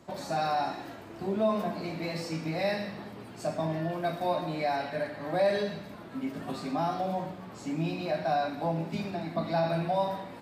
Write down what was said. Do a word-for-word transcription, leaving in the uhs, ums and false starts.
Sa tulong ng A B S C B N, sa pamumuna po ni uh, Direk Ruel, dito po si Mamo, si Mini at uh, buong team ng Ipaglaban Mo.